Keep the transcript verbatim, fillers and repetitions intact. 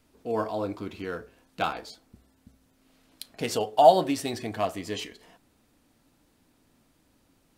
or I'll include here dies. Okay, so all of these things can cause these issues.